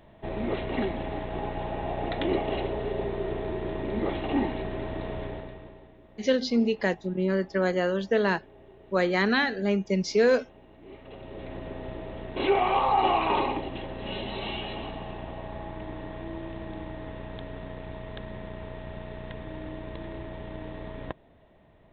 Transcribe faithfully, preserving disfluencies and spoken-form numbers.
És el sindicat Unió de Treballadors de la Guaiana la intenció